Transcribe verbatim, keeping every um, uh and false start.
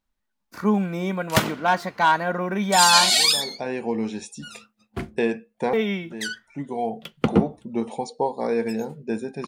พรุ่งนี้มันวันหยุดราชการนะรู้หรือยัง Aérologistique est un des plus grands groupes de transport aérien des États-Unis